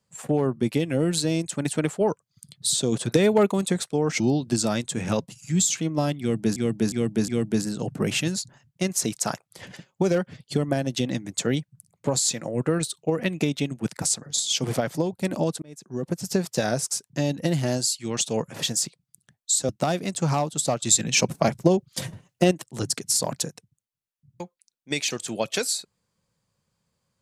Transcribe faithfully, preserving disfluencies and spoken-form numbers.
for beginners in twenty twenty-four. So today we're going to explore a tool designed to help you streamline your business, your business, your business, your business operations and save time, whether you're managing inventory, processing orders, or engaging with customers. Shopify Flow can automate repetitive tasks and enhance your store efficiency. So dive into how to start using Shopify Flow, and let's get started. Make sure to watch us